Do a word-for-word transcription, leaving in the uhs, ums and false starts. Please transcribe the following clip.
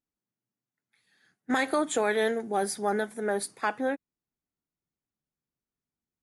Michael Jordan was one of the most popular